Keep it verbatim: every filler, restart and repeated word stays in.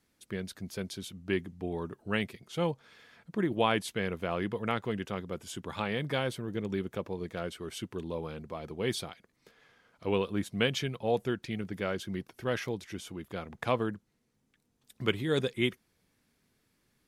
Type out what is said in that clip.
E S P N's consensus big board ranking. So a pretty wide span of value, but we're not going to talk about the super high-end guys, and we're going to leave a couple of the guys who are super low-end by the wayside. I will at least mention all thirteen of the guys who meet the thresholds just so we've got them covered. But here are the eight